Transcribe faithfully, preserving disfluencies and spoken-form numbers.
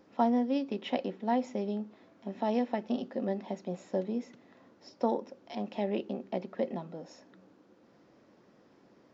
Finally, they check if life-saving and fire-fighting equipment has been serviced, stowed and carried in adequate numbers.